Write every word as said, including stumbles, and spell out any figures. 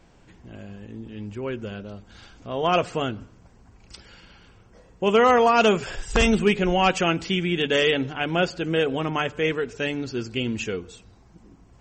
Uh, enjoyed that. Uh, a lot of fun. Well, there are a lot of things we can watch on T V today, and I must admit one of my favorite things is game shows.